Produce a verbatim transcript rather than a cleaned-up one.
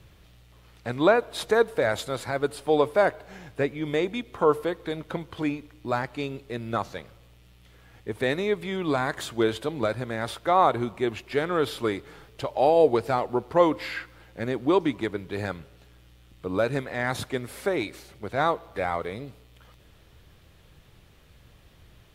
And let steadfastness have its full effect, that you may be perfect and complete, lacking in nothing. If any of you lacks wisdom, let him ask God, who gives generously to all without reproach, and it will be given to him. But let him ask in faith, without doubting.